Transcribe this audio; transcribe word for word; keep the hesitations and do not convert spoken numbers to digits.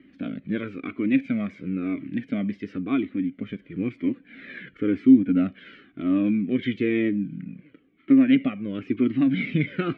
stave. Teraz ako nechcem vás, nechcem, aby ste sa báli chodiť po všetkých mostoch, ktoré sú teda um, určite teda nepadnú asi pod vami,